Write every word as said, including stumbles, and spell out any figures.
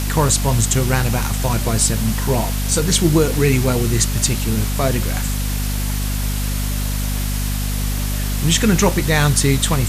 corresponds to around about a five by seven crop. So this will work really well with this particular photograph. I'm just going to drop it down to twenty-five